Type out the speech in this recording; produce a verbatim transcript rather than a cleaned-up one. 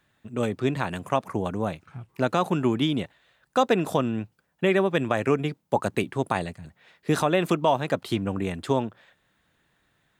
โดยพื้นฐานทางครอบครัวด้วยแล้วก็คุณรูดี้เนี่ยก็เป็นคนเรียกได้ว่าเป็นวัยรุ่นที่ปกติทั่วไปแล้วกันคือเขาเล่นฟุตบอลให้กับทีมโรงเรียนช่วง